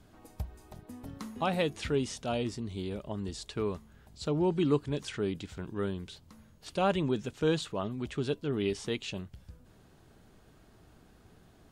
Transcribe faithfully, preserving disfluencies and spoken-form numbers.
I had three stays in here on this tour, so we'll be looking at three different rooms, starting with the first one, which was at the rear section.